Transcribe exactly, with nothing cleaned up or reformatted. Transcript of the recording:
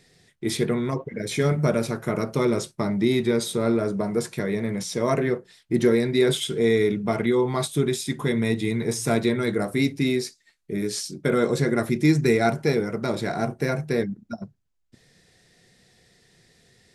Hicieron una operación para sacar a todas las pandillas, todas las bandas que habían en este barrio. Y yo hoy en día es eh, el barrio más turístico de Medellín, está lleno de grafitis, es, pero, o sea, grafitis de arte de verdad, o sea, arte, arte de verdad.